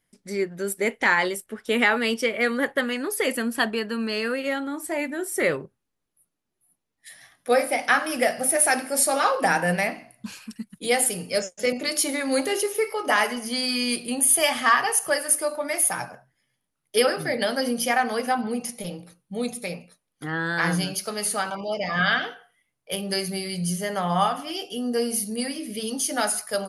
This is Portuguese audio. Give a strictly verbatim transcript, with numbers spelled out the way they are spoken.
de- dos detalhes, porque realmente eu também não sei, você não sabia do meu e eu não sei do seu. Pois é, amiga, você sabe que eu sou laudada, né? E assim, eu sempre tive muita dificuldade de encerrar as coisas que eu começava. Eu e o Hum. Fernando, a gente era noiva há muito tempo, muito tempo. A Ah, gente começou a namorar em dois mil e dezenove, em dois mil e vinte nós ficamos